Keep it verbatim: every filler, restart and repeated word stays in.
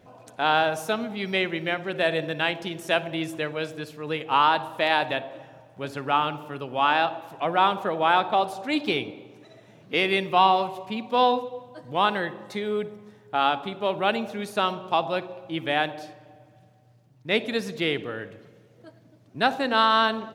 Uh, some of you may remember that in the nineteen seventies there was this really odd fad that was around for the while, around for a while called streaking. It involved people, one or two uh, people running through some public event, naked as a jaybird, nothing on,